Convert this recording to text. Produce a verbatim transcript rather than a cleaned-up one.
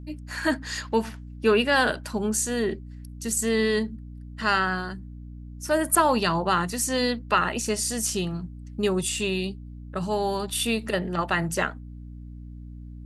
我有一个同事，就是他算是造谣吧，就是把一些事情扭曲，然后去跟老板讲。